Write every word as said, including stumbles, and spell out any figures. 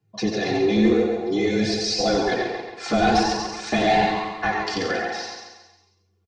to the new news slogan, Fast, Fair, Accurate.